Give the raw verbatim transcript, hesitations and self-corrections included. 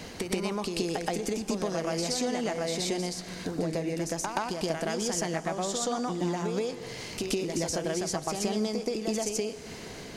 Tenemos que hay tres tipos de radiaciones, las radiaciones ultravioletas A, que atraviesan la capa de ozono, las B, que las atraviesa parcialmente, y la C,